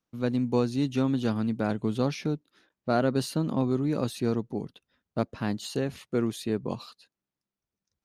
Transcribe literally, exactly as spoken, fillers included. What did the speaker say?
اولین بازی جام جهانی برگزار شد و عربستان آبروی آسیا رو برد و پنج صفر به روسیه باخت.